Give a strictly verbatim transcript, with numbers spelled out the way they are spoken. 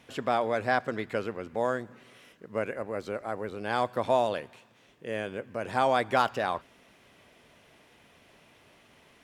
about what happened because it was boring, but it was a, I was an alcoholic, and but how I got to alcohol.